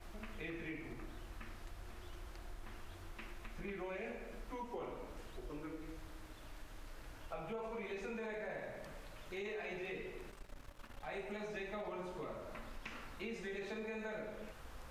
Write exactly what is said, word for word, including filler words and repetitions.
A three two, three row है, two column, open करके। अब जो आपको रिलेशन दे रखा है a i j, i plus j का होल स्क्वायर, इस रिलेशन के अंदर